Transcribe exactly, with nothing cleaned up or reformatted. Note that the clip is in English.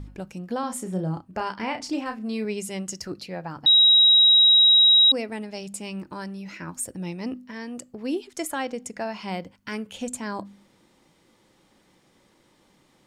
blocking glasses a lot, but I actually have new reason to talk to you about that. We're renovating our new house at the moment, and we have decided to go ahead and kit out